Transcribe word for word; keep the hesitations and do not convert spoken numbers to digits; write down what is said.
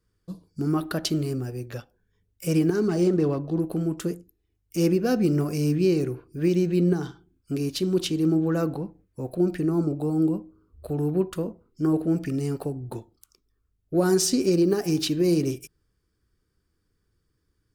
mu makkati n'emabega. Erina amayembe waggulu ku mutwe. Ebiba bino ebyeru biri bina ng'ekimu kiri mu bulago okumpi n'omugongo, ku lubuto n'okumpi n'enkoggo. Wansi erina ekibeere